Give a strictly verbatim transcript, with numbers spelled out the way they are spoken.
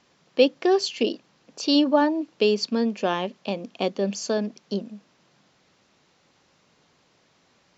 Baker Street T one Basement Drive and Adamson Inn